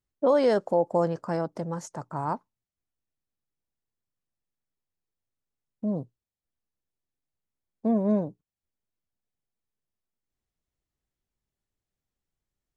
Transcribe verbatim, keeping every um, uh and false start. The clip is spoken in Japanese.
どういう高校に通ってましたか？うん、うん、うん。